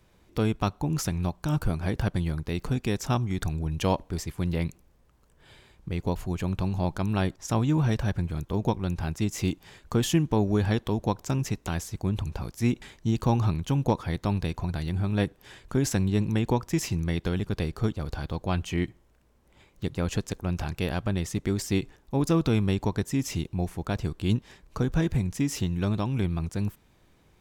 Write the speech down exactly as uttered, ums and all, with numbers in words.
對白宮承諾加強喺太平洋地區嘅參與同援助表示歡迎。美國副總統賀錦麗受邀喺太平洋島國論壇致辭，佢宣布會喺島國增設大使館同投資，以抗衡中國喺當地擴大影響力。佢承認美國之前未對呢個地區有太多關注。亦有出席論壇嘅阿賓尼斯表示，澳洲對美國嘅支持冇附加條件。佢批評之前兩黨聯盟政府